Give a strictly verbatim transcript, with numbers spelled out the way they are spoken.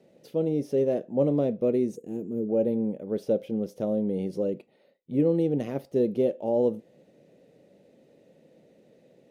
It's funny you say that. One of my buddies at my wedding reception was telling me, he's like, you don't even have to get all of